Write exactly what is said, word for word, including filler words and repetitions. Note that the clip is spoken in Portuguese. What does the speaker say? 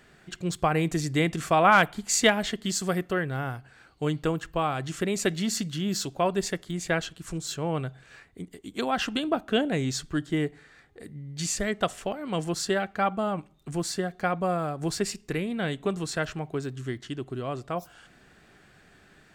com os parênteses dentro e fala, ah, o que, que você acha que isso vai retornar? Ou então, tipo, ah, a diferença disso e disso, qual desse aqui você acha que funciona? Eu acho bem bacana isso, porque, de certa forma, você acaba, você acaba, você se treina, e quando você acha uma coisa divertida, curiosa e tal,